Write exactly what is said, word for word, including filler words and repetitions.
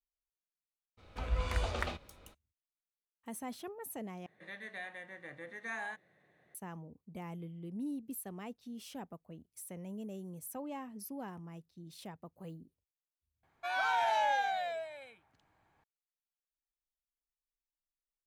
Hasashen masana ya samu da lullumi bisa maki sha bakwai sannan yanayin ya sauya zuwa maki sha bakwai.